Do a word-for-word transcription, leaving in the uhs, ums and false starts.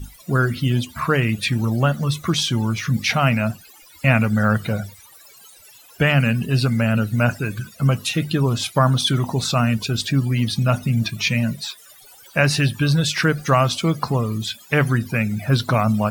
where he is prey to relentless pursuers from China and America. Bannon is a man of method, a meticulous pharmaceutical scientist who leaves nothing to chance. As his business trip draws to a close, everything has gone like